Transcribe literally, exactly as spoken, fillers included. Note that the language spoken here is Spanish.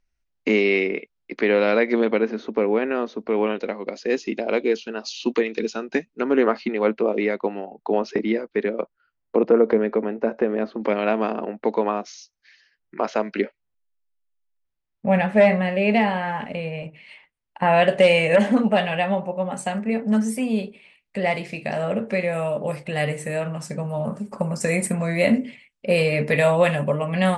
Eh, pero la verdad que me parece súper bueno, súper bueno el trabajo que haces y la verdad que suena súper interesante. No me lo imagino igual todavía cómo, cómo sería, pero por todo lo que me comentaste me das un panorama un poco más, más amplio. Bueno, Fede, me alegra eh, haberte dado un panorama un poco más amplio. No sé si clarificador, pero, o esclarecedor, no sé cómo, cómo se dice muy bien. Eh, pero bueno, por lo menos